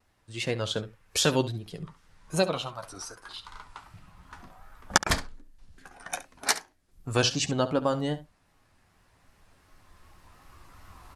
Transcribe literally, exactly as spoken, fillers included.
dzisiaj naszym przewodnikiem. Zapraszam bardzo serdecznie. Weszliśmy na plebanię.